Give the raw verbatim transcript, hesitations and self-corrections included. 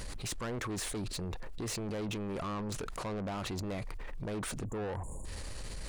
He sprang to his feet and, disengaging the arms that clung about his neck, made for the door.